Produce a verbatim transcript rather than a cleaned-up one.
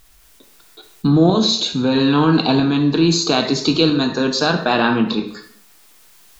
Most well-known elementary statistical methods are parametric.